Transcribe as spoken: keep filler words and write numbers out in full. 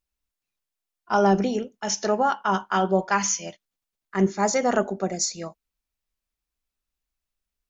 A l'abril es troba a Albocàsser, en fase de recuperació.